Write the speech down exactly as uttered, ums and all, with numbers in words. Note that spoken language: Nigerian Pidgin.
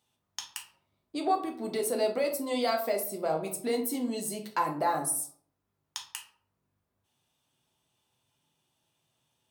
Igbo people dey celebrate New Yam festival with plenty music and dance.